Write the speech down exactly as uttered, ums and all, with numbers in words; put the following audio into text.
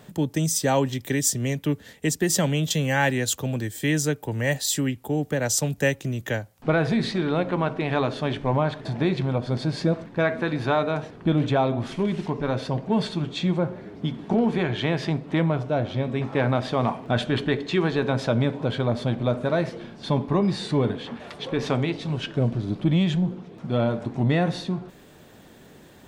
potencial de crescimento, especialmente em áreas como defesa, comércio e cooperação técnica. Brasil e Sri Lanka mantêm relações diplomáticas desde mil novecentos e sessenta, caracterizadas pelo diálogo fluido, cooperação construtiva e convergência em temas da agenda internacional. As perspectivas de adensamento das relações bilaterais são promissoras, especialmente nos campos do turismo, do comércio,